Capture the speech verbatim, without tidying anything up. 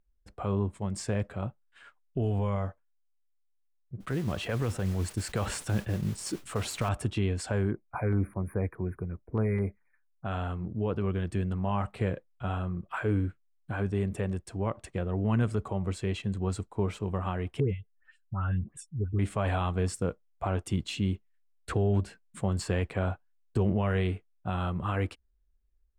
Paulo Fonseca over pretty much everything was discussed in, for strategy, as how, how Fonseca was going to play, um, what they were going to do in the market, um, how how they intended to work together. One of the conversations was, of course, over Harry Kane. And the brief I have is that Paratici told Fonseca, don't worry, um, Harry Kane